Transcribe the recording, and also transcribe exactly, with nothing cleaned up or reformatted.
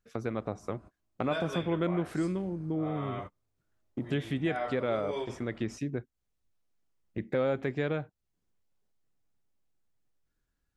fazer natação. A natação, pelo menos no frio, não, não Uh, we interferia, porque have a era little. piscina aquecida. Então até que era.